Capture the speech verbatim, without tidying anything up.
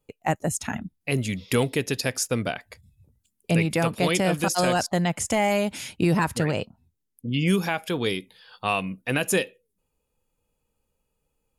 at this time. And you don't get to text them back. And like, you don't get to follow text, up the next day. You have to right. wait. You have to wait. Um, and that's it.